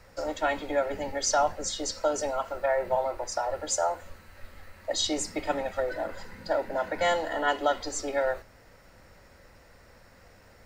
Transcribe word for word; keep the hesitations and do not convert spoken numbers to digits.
trying to do everything herself, is she's closing off a very vulnerable side of herself that she's becoming afraid of to open up again, and I'd love to see her